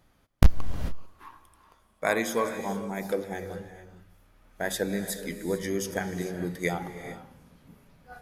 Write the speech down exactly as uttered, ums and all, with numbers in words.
Paris was born Michael Hyman Pashalinski to a Jewish family in Lithuania.